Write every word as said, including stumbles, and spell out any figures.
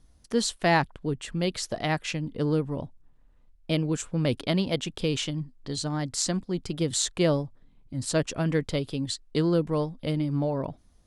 This fact which makes the action illiberal, and which will make any education designed simply to give skill in such undertakings illiberal and immoral.